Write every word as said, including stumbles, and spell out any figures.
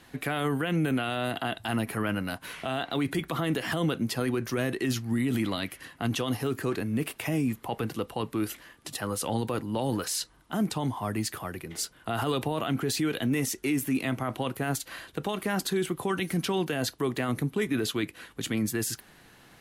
Karenina, Anna Karenina. Uh, and we peek behind the helmet and tell you what Dredd is really like. And John Hillcoat and Nick Cave pop into the pod booth to tell us all about Lawless and Tom Hardy's cardigans. Uh, hello pod, I'm Chris Hewitt and this is the Empire Podcast, the podcast whose recording control desk broke down completely this week, which means this is